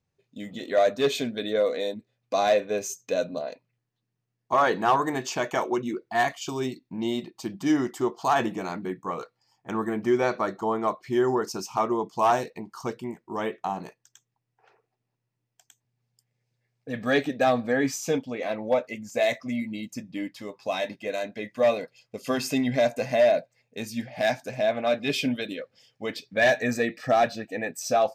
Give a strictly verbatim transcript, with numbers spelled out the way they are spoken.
you get your audition video in by this deadline. Alright, now we're going to check out what you actually need to do to apply to get on Big Brother. And we're going to do that by going up here where it says how to apply and clicking right on it. They break it down very simply on what exactly you need to do to apply to get on Big Brother. The first thing you have to have is you have to have an audition video, which that is a project in itself.